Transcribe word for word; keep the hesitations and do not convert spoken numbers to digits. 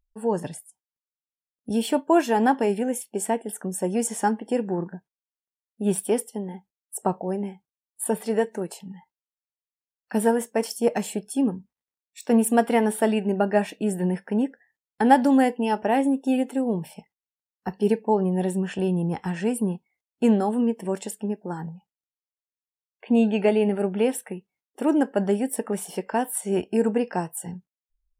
возрасте. Еще позже она появилась в Писательском союзе Санкт-Петербурга. Естественная, спокойная, сосредоточенная. Казалось почти ощутимым, что, несмотря на солидный багаж изданных книг, она думает не о празднике или триумфе, а переполнена размышлениями о жизни и новыми творческими планами. Книги Галины Врублевской трудно поддаются классификации и рубрикациям.